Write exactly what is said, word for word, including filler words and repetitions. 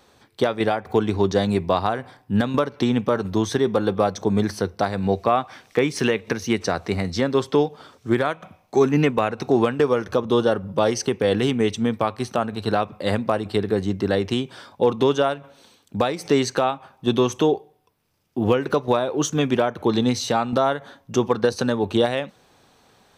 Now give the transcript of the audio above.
क्या विराट कोहली हो जाएंगे बाहर? नंबर तीन पर दूसरे बल्लेबाज को मिल सकता है मौका, कई सिलेक्टर्स ये चाहते हैं। जी हाँ दोस्तों, विराट कोहली ने भारत को वनडे वर्ल्ड कप दो हज़ार बाईस के पहले ही मैच में पाकिस्तान के खिलाफ अहम पारी खेलकर जीत दिलाई थी और दो हज़ार बाईस तेईस का जो दोस्तों वर्ल्ड कप हुआ है उसमें विराट कोहली ने शानदार जो प्रदर्शन है वो किया है।